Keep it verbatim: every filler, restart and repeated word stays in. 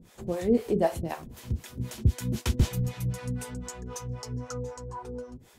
projets et d'affaires.